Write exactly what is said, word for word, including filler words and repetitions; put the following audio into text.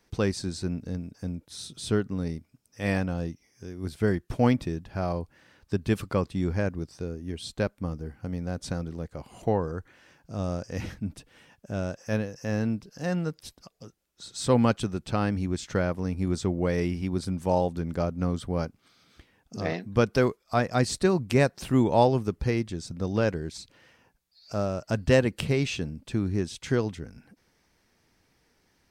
places, and, and, and certainly, Anne, I, it was very pointed how the difficulty you had with uh, your stepmother. I mean, that sounded like a horror, uh, and uh, and and and the, so much of the time he was traveling, he was away, he was involved in God knows what. Right. Uh, but there, I, I still get through all of the pages and the letters uh, a dedication to his children.